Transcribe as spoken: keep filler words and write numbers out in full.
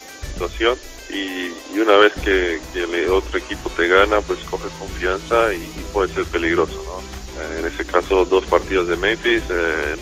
situación y, y una vez que, que el otro equipo te gana, pues coge confianza y, y puede ser peligroso, ¿no? En ese caso, dos partidos de Memphis, eh,